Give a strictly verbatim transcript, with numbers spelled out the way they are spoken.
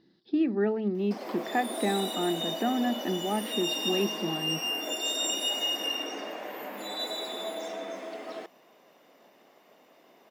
He really needs to cut down on the donuts and watch his waistline.